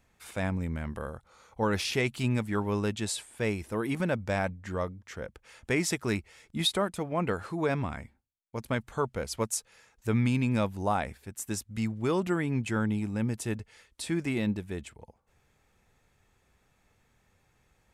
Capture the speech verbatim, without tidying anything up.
family member, or a shaking of your religious faith, or even a bad drug trip. Basically, you start to wonder, who am I? What's my purpose? What's the meaning of life? It's this bewildering journey limited to the individual.